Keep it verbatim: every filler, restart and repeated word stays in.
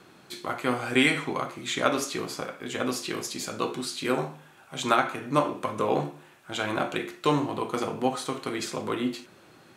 akého hriechu, akých žiadostivostí sa dopustil, až na aké dno upadol, a že aj napriek tomu ho dokázal Boh z tohto vyslobodiť.